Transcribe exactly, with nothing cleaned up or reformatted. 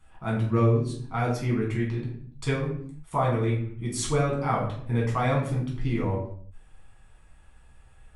and rose as he retreated, till, finally, it swelled out in a triumphant peal.